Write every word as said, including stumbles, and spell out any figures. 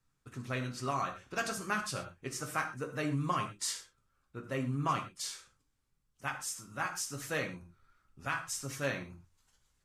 the complainants lie. But that doesn't matter. It's the fact that they might. That they might. That's, that's the thing. That's the thing.